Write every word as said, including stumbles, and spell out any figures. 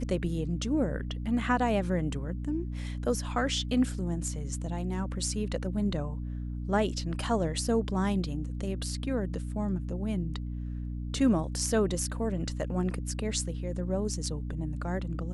Could they be endured, and had I ever endured them? Those harsh influences that I now perceived at the window, light and color so blinding that they obscured the form of the wind, tumult so discordant that one could scarcely hear the roses open in the garden below.